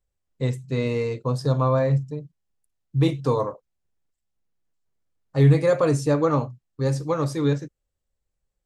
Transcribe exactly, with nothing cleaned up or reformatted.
Este, ¿cómo se llamaba este? Víctor. Hay una que era parecida, bueno, voy a, hacer- bueno, sí, voy a decir.